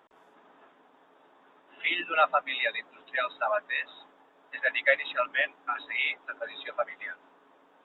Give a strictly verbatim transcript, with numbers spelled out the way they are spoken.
Fill d'una família d'industrials sabaters, es dedica inicialment a seguir la tradició familiar.